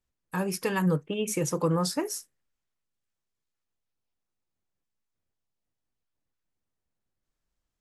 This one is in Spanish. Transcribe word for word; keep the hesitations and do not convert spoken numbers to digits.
¿Ha visto en las noticias o conoces?